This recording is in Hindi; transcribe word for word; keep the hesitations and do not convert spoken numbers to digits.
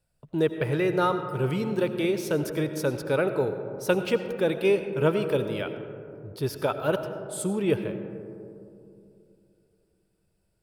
अपने पहले नाम रवींद्र के संस्कृत संस्करण को संक्षिप्त करके रवि कर दिया, जिसका अर्थ सूर्य है।